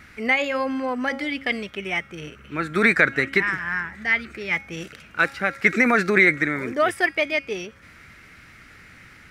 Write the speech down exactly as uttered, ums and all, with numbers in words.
नहीं, वो मजदूरी करने के लिए आते हैं। मजदूरी करते हैं? कितनी? हाँ, दाढ़ी पे आते हैं। अच्छा, कितनी मजदूरी एक दिन में मिलती है? दो सौ रुपये देते हैं।